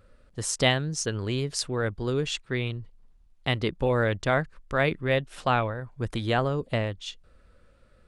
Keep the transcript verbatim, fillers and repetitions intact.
The stems and leaves were a bluish green, and it bore a dark, bright red flower with a yellow edge.